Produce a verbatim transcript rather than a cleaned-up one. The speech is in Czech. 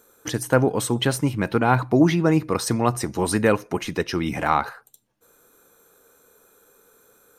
představu o současných metodách používaných pro simulaci vozidel v počítačových hrách.